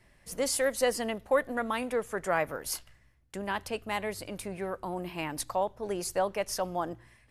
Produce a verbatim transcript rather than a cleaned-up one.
This serves as an important reminder for drivers. Do not take matters into your own hands. Call police. They'll get someone